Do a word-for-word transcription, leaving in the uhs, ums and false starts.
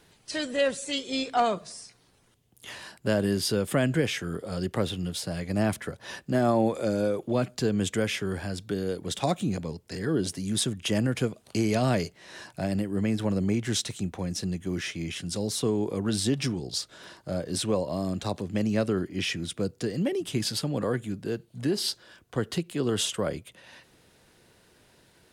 to their C E Os. That is uh, Fran Drescher, uh, the president of SAG and AFTRA. Now, uh, what uh, Miz Drescher has been, was talking about there is the use of generative A I, uh, and it remains one of the major sticking points in negotiations. Also, uh, residuals uh, as well, on top of many other issues. But uh, in many cases, some would argue that this particular strike